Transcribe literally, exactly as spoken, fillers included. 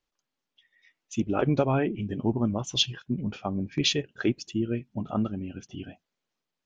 Sie bleiben dabei in den oberen Wasserschichten und fangen Fische, Krebstiere und andere Meerestiere.